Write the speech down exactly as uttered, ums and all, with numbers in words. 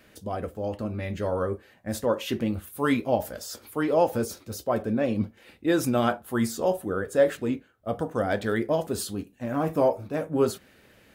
by default on Manjaro and start shipping free Office. Free Office, despite the name, is not free software. It's actually a proprietary Office suite. And I thought that was